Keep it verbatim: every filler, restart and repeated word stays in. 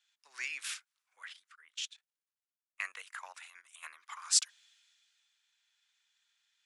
believe what he preached, and they called him an imposter.